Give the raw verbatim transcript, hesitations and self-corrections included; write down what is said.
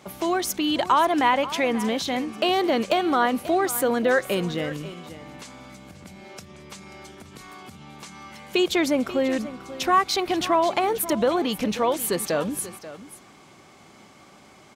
a four-speed automatic transmission, and an inline four-cylinder engine. Features include traction control and stability control systems,